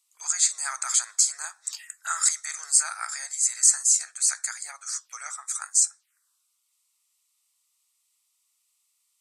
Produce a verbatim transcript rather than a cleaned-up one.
Originaire d'Argentine, Henry Belunza a réalisé l'essentiel de sa carrière de footballeur en France.